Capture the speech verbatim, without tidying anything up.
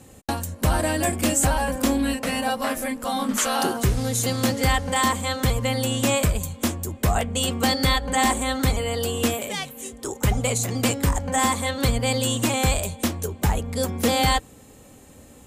बारह लड़के साथ घूमे, तेरा बॉयफ्रेंड कौन सा? तू जिम जाता है मेरे लिए, तू बॉडी बनाता है मेरे लिए, तू अंडे शंडे खाता है मेरे लिए, तू बाइक पे